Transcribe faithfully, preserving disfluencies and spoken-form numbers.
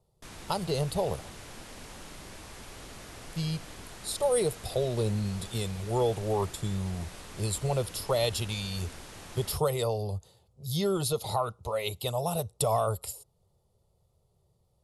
I'm Dan Toller. The story of Poland in World War Two is one of tragedy, betrayal, years of heartbreak, and a lot of dark